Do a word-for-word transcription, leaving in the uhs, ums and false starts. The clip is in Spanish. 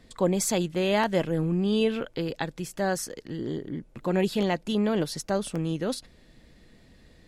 con esa idea de reunir eh, artistas eh, con origen latino en los Estados Unidos.